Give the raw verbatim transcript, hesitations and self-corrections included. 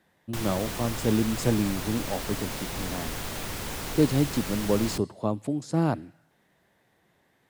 เหงาความสลึมสลือพวกนี้ออกไปจากจิตให้ได้เพื่อจะให้จิตมันบริสุทธิ์ความฟุ้งซ่าน